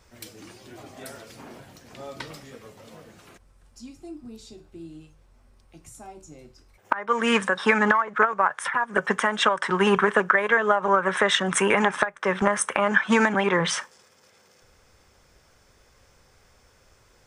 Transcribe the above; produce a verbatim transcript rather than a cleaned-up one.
Do you think we should be excited? I believe that humanoid robots have the potential to lead with a greater level of efficiency and effectiveness than human leaders.